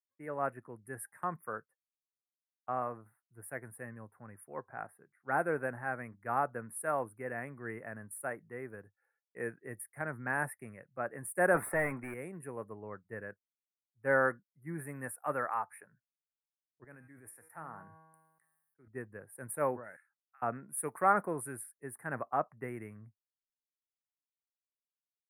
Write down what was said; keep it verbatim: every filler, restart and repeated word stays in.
theological discomfort of the Second Samuel twenty-four passage. Rather than having God themselves get angry and incite David, it, it's kind of masking it. But instead of saying the angel of the Lord did it, they're using this other option. We're going to do the Satan who did this. And so right. um, so Chronicles is, is kind of updating